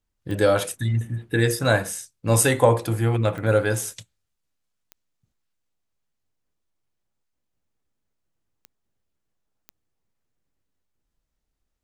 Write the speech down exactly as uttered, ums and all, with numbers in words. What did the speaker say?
E daí eu acho que tem esses três finais. Não sei qual que tu viu na primeira vez.